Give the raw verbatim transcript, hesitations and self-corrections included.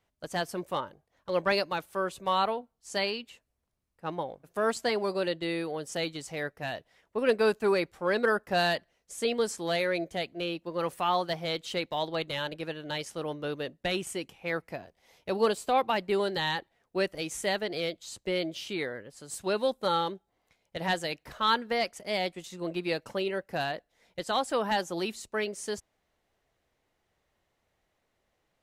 Let's have some fun. I'm going to bring up my first model, Sage. Come on. The first thing we're going to do on Sage's haircut, we're going to go through a perimeter cut, seamless layering technique. We're going to follow the head shape all the way down to give it a nice little movement, basic haircut. And we're going to start by doing that with a seven inch spin shear. It's a swivel thumb. It has a convex edge, which is going to give you a cleaner cut. It also has a leaf spring system.